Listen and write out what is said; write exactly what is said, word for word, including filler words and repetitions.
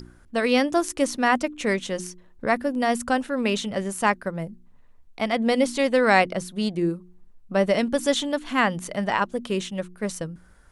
The Oriental Schismatic Churches recognize confirmation as a sacrament and administer the rite as we do, by the imposition of hands and the application of chrism.